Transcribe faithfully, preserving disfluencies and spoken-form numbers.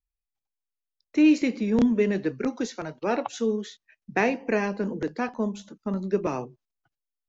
Tiisdeitejûn binne de brûkers fan it doarpshûs bypraten oer de takomst fan it gebou.